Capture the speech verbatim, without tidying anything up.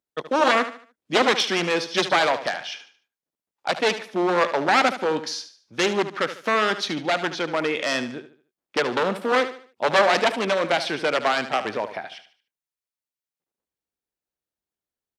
Or the other extreme is just buy it all cash. I think for a lot of folks, they would prefer to leverage their money and get a loan for it, although I definitely know investors that are buying properties all cash.